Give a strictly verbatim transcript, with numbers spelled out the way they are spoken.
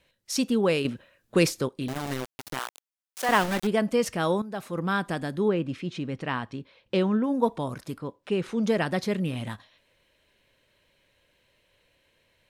CityWave, questo il nome ufficiale, sarà una gigantesca onda formata da due edifici vetrati e un lungo portico che fungerà da cerniera.